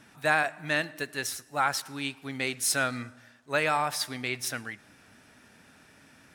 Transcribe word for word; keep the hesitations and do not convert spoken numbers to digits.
That meant that this last week we made some layoffs, we made some re-